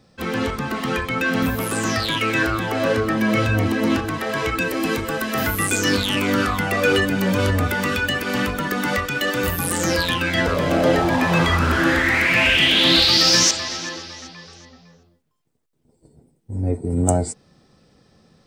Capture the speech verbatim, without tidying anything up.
Maybe nice.